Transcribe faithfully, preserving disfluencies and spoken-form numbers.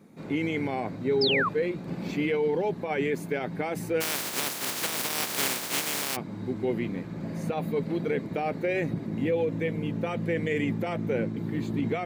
inima Europei și Europa este acasă la Suceava, în inima Bucovinei. S-a făcut dreptate, e o demnitate meritată câștigată.